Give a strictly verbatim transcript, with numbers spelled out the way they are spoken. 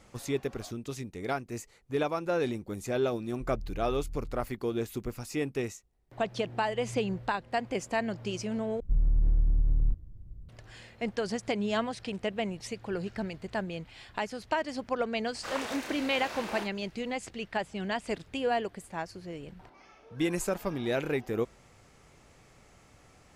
Los siete presuntos integrantes de la banda delincuencial La Unión capturados por tráfico de estupefacientes. Cualquier padre se impacta ante esta noticia, uno... entonces teníamos que intervenir psicológicamente también a esos padres, o por lo menos un primer acompañamiento y una explicación asertiva de lo que estaba sucediendo. Bienestar Familiar reiteró